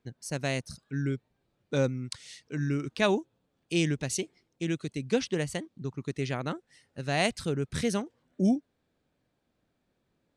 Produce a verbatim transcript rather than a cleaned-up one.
ça va être le, euh, le chaos et le passé. Et le côté gauche de la scène, donc le côté jardin, va être le présent où